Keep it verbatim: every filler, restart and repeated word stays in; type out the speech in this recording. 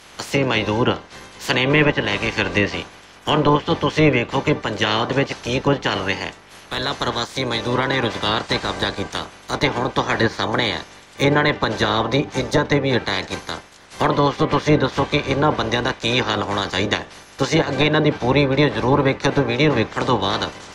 ਅਸੀਂ ਮਜ਼ਦੂਰ ਸਿਨੇਮੇ ਵਿੱਚ ਲੈ ਕੇ ਫਿਰਦੇ ਸੀ। ਹੁਣ ਦੋਸਤੋ ਤੁਸੀਂ ਵੇਖੋ ਕਿ ਪੰਜਾਬ ਦੇ ਵਿੱਚ ਕੀ ਕੁਝ ਚੱਲ ਰਿਹਾ ਹੈ। ਪਹਿਲਾਂ ਪ੍ਰਵਾਸੀ ਮਜ਼ਦੂਰਾਂ ਨੇ ਰੁਜ਼ਗਾਰ ਤੇ ਕਬਜ਼ਾ ਕੀਤਾ ਅਤੇ ਹੁਣ ਤੁਹਾਡੇ ਸਾਹਮਣੇ ਹੈ ਇਹਨਾਂ ਨੇ ਪੰਜਾਬ ਦੀ ਇੱਜ਼ਤ ਤੇ ਵੀ ਅਟੈਕ ਕੀਤਾ। ਹੁਣ ਦੋਸਤੋ ਤੁਸੀਂ ਦੱਸੋ ਕਿ ਇਹਨਾਂ ਬੰਦਿਆਂ ਦਾ ਕੀ ਹੱਲ ਹੋਣਾ ਚਾਹੀਦਾ ਹੈ। ਤੁਸੀਂ ਅੱਗੇ ਇਹਨਾਂ ਦੀ ਪੂਰੀ ਵੀਡੀਓ ਜ਼ਰੂਰ ਵੇਖਿਓ ਤੇ ਵੀਡੀਓ ਵੇਖਣ ਤੋਂ ਬਾਅਦ